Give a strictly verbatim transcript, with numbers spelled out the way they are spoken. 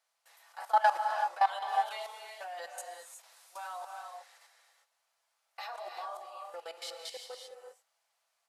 I thought I would talk about it a little bit because, well, I have a love-hate relationship with it.